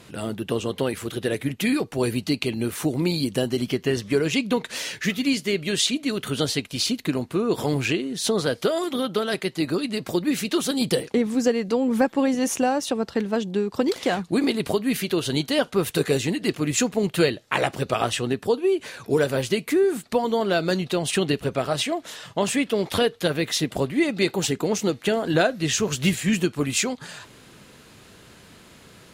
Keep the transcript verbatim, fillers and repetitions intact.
Hein, de temps en temps, il faut traiter la culture pour éviter qu'elle ne fourmille d'indélicatesse biologique. Donc, j'utilise des biocides et autres insecticides que l'on peut ranger sans attendre dans la catégorie des produits phytosanitaires. Et vous allez donc vaporiser cela sur votre élevage de chroniques ? Oui, mais les produits phytosanitaires peuvent occasionner des pollutions ponctuelles à la préparation des produits, au lavage des cuves, pendant la manutention des préparations. Ensuite, on traite avec ces produits et bien, conséquence, on obtient là des sources diffuses de pollution